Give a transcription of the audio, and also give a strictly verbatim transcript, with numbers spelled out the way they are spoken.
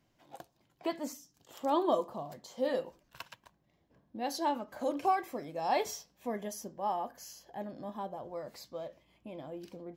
Get this promo card, too. We also have a code card for you guys, for just a box. I don't know how that works, but, you know, you can redeem